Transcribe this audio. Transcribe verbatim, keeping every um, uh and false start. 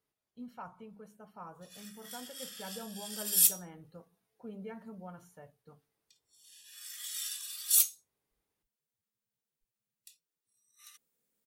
Infatti in questa fase è importante che si abbia un buon galleggiamento, quindi anche un buon assetto.